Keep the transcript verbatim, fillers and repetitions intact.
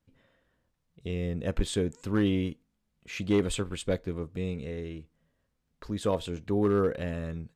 In episode three, she gave us her perspective of being a police officer's daughter and